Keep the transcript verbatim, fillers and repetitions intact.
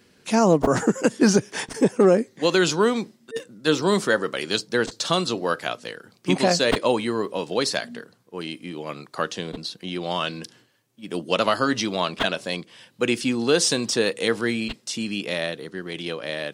caliber, is it, right? Well, there's room. There's room for everybody. There's there's tons of work out there. People okay. say, "Oh, you're a voice actor. Or you, you on cartoons? Are you on, you know, what have I heard you on?" kind of thing. But if you listen to every T V ad, every radio ad,